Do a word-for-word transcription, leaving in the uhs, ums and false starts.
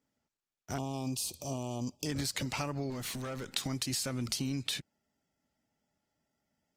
and um, it is compatible with Revit twenty seventeen.